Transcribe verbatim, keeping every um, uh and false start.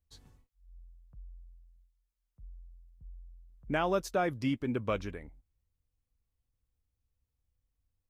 Now let's dive deep into budgeting.